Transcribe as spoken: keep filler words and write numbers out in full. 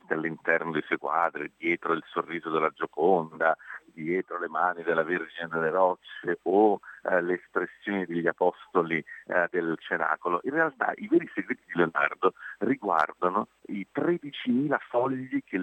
dall'interno dei suoi quadri, dietro il sorriso della Gioconda, dietro le mani della Vergine delle Rocce o eh, le espressioni degli apostoli eh, del Cenacolo. In realtà i veri segreti di Leonardo riguardano i tredicimila fogli che